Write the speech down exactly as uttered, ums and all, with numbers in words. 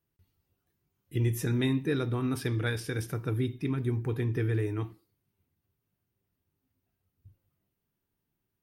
Inizialmente la donna sembra essere stata vittima di un potente veleno.